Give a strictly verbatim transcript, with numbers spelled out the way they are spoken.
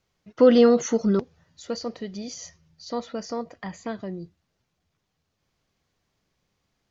Rue Pauléon Fourneau, soixante-dix, cent soixante à Saint-Remy